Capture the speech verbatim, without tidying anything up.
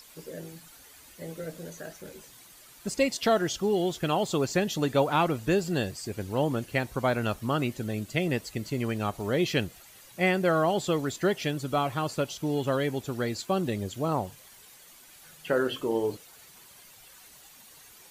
in, in growth and assessments. The state's charter schools can also essentially go out of business if enrollment can't provide enough money to maintain its continuing operation. And there are also restrictions about how such schools are able to raise funding as well. Charter schools